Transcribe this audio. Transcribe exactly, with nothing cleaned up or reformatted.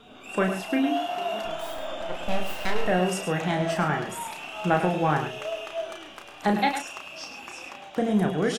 For three, prepare candles or hand charms. Level one. An ex winning a worship